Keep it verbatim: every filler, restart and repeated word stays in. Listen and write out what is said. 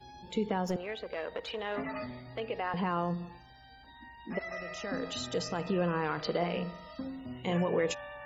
two thousand years ago. But, you know, think about how they were the church, just like you and I are today, and what we're